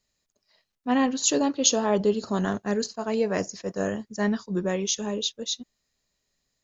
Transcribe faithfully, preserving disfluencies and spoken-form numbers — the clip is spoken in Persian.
من عروس شدم که شوهرداری کنم. عروس فقط یه وظیفه داره. زن خوبی برای شوهرش باشه.